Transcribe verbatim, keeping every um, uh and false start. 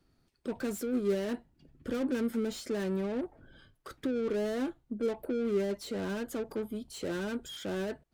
pokazuje problem w myśleniu, który blokuje Cię całkowicie przed